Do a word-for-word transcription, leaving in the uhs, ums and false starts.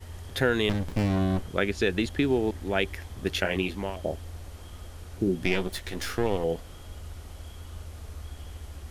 turn into, like I said, these people like the Chinese model, who will be able to control